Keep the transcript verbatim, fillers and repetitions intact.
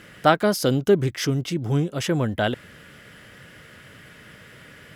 ताका संत भिक्षूंची भूंय अशें म्हण्टाले.